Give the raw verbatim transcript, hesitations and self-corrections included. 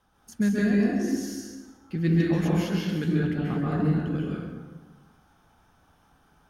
Smiths gewinnt Tauschgeschäfte mit Naturalien und Euro.